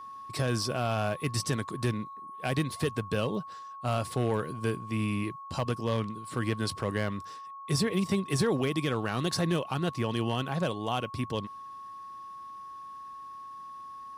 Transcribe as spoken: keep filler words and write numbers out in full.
because uh, it just didn't didn't I didn't fit the bill uh, for the the public loan forgiveness program. Is there anything? Is there a way to get around this? I know I'm not the only one. I've had a lot of people. In-